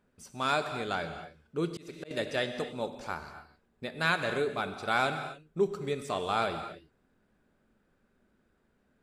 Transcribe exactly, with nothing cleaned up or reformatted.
สมาร์คนี่แหละดูจิตใจได้ใจตกหมกถ่าเนี่ยน้าได้เรื่องบันจานนุกเมียนสอนเลย